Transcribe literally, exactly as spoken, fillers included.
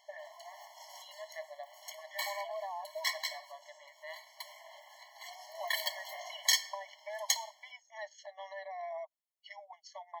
Sì, non c'è quella prima giornata, qualche mese. Poi spero for business non era più, insomma,